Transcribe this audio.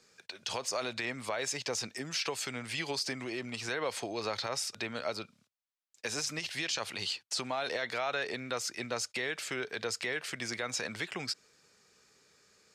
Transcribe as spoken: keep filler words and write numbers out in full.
trotz alledem weiß ich, dass ein Impfstoff für einen Virus, den du eben nicht selber verursacht hast, dem, also es ist nicht wirtschaftlich, zumal er gerade in das in das Geld für das Geld für diese ganze Entwicklungs